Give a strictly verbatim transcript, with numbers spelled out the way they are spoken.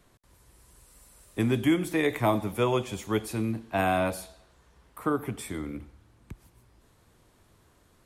In the Domesday account, the village is written as Kirkatune.